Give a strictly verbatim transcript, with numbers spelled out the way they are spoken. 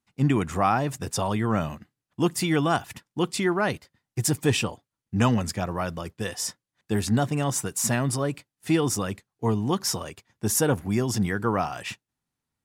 into a drive that's all your own. Look to your left. Look to your right. It's official. No one's got a ride like this. There's nothing else that sounds like, feels like, or looks like the set of wheels in your garage.